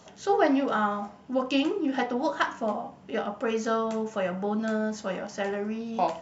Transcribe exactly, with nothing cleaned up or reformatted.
So when you are working you have to work hard for your appraisal for your bonus for your salary